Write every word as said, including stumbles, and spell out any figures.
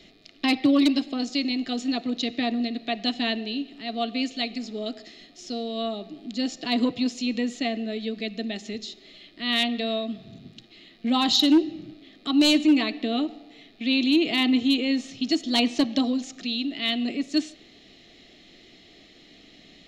I told him the first day నేను కలిసినప్పుడు చెప్పాను నేను పెద్ద ఫ్యాన్ని. I have always liked his work. So uh, just I hope you see this and uh, you get the message. And uh, Roshan, amazing actor, really, and he is he just lights up the whole screen, and it's just